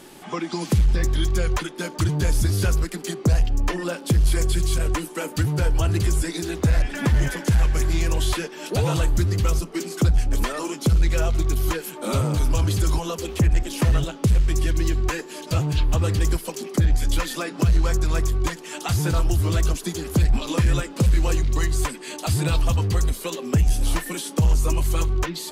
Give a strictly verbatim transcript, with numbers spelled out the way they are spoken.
But he gon' get that, get that, get that, get that. Six shots, make him get back. All that chit chat, chit chat, riff rap, riff rap. My niggas ain't into that. Niggas talking about, but he ain't on shit. I got like fifty rounds up in his clip. If I know the jump, nigga, I'll plead the fifth. Uh, Cause mommy still gon' love a kid. Niggas tryna like cap and give me a bit. Uh, I'm like, nigga, fuck the pigs. The judge like, why you acting like a dick? I said I'm moving like I'm Steven Vick. My lawyer like, puppy, why you bracing? I said I'm Hopper Perkin, feel amazing. Shoot for the stars, I'm a foundation.